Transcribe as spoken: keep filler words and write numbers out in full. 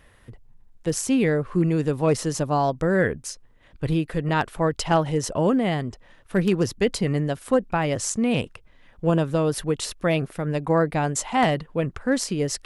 the seer who knew the voices of all birds. But he could not foretell his own end, for he was bitten in the foot by a snake, one of those which sprang from the Gorgon's head when Perseus